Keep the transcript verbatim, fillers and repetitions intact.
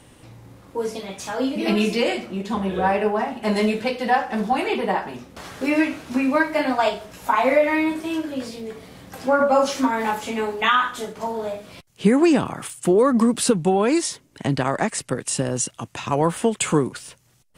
was going to tell you this. And you did. You told me yeah. right away. And then you picked it up and pointed it at me. We, were, we weren't going to, like, fire it or anything because we're both smart enough to know not to pull it. Here we are, four groups of boys, and our expert says a powerful truth.